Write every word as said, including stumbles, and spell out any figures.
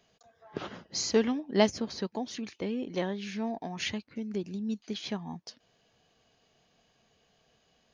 Selon la source consultée, les régions ont chacune des limites différentes.